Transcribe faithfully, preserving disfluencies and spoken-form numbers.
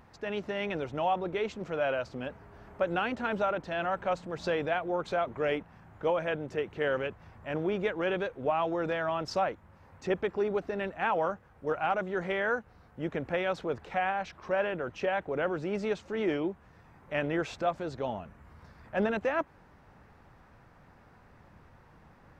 anything, and there's no obligation for that estimate. But nine times out of ten, our customers say that works out great, go ahead and take care of it, and we get rid of it while we're there on site. Typically within an hour, we're out of your hair. You can pay us with cash, credit, or check, whatever's easiest for you, and your stuff is gone. And then at that